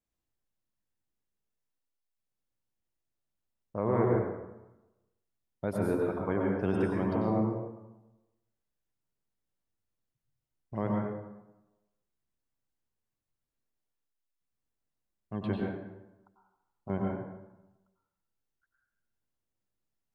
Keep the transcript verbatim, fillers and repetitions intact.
Ah ouais, ouais. Ouais, ça doit être incroyable. T'es resté combien de temps là-bas? Ouais. Ok. Ouais.